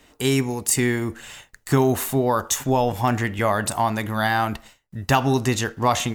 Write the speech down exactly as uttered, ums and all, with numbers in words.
able to go for twelve hundred yards on the ground, double-digit rushing